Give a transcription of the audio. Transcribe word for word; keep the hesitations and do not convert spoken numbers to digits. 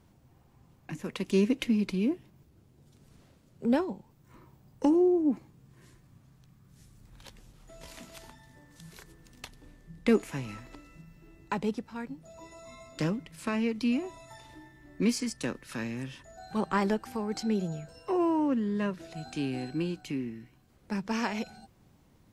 I thought I gave it to you, dear. No. Oh. Doubtfire. I beg your pardon? Doubtfire, dear? Missus Doubtfire. Well, I look forward to meeting you. Oh, lovely, dear. Me too. Bye-bye.